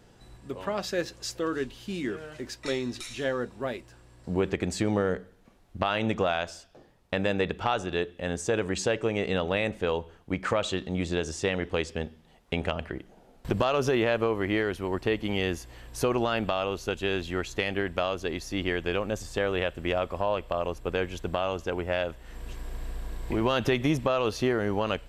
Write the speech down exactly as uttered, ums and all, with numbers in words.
The process started here, explains Jared Wright. With the consumer buying the glass, and then they deposit it, and instead of recycling it in a landfill, we crush it and use it as a sand replacement in concrete. The bottles that you have over here is what we're taking is soda lime bottles, such as your standard bottles that you see here. They don't necessarily have to be alcoholic bottles, but they're just the bottles that we have. We want to take these bottles here and we want to